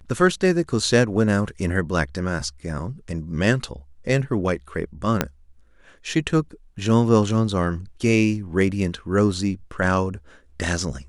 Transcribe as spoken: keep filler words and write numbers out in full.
The first day that Cosette went out in her black damask gown and mantle and her white crepe bonnet, she took Jean Valjean's arm, gay, radiant, rosy, proud, dazzling.